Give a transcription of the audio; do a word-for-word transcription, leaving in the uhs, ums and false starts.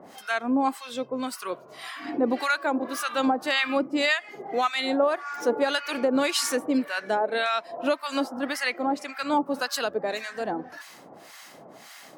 Dar nu a fost jocul nostru. Ne bucură că am putut să dăm acea emoție oamenilor, să fie alături de noi și să simtă, dar uh, jocul nostru trebuie să recunoaștem că nu a fost acela pe care ne-l doream.